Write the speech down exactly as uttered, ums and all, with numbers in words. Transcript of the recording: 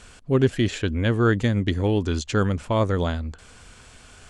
What if he should never again behold his German fatherland?